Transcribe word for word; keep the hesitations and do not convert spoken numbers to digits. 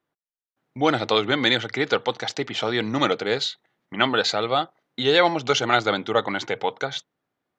Buenas a todos, bienvenidos al Creator Podcast episodio número tres. Mi nombre es Salva y ya llevamos dos semanas de aventura con este podcast.